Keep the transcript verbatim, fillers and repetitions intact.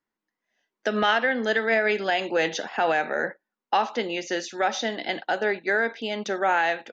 The modern literary language, however, often uses Russian and other European-derived